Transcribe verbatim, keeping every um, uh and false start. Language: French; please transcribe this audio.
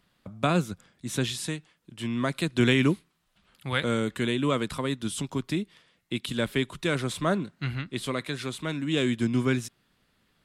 base, il s'agissait d'une maquette de Laylo, ouais. euh, que Laylo avait travaillé de son côté et qu'il a fait écouter à Jossman, mm-hmm. et sur laquelle Jossman, lui, a eu de nouvelles idées.